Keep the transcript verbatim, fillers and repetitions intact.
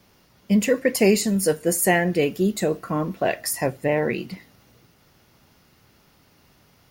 Interpretations of the San Dieguito complex have varied.